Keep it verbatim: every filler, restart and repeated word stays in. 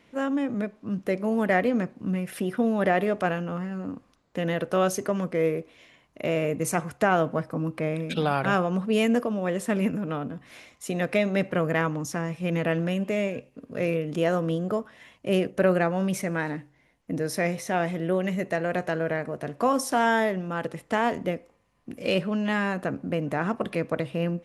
Dame, me- tengo un horario, me, me fijo un horario para no eh, tener todo así como que eh, desajustado, pues como que, ah, Claro. vamos viendo cómo vaya saliendo, no, no, sino que me programo, o sea, generalmente eh, el día domingo eh, programo mi semana. Entonces, sabes, el lunes de tal hora a tal hora hago tal cosa, el martes tal, de- es una tam- ventaja porque, por ejemplo,